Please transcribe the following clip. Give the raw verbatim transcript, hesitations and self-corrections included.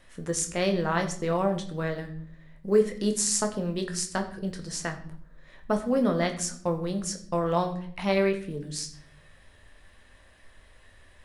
The scale lies the orange dweller, with its sucking beak stuck into the sap, but with no legs or wings or long, hairy feelers.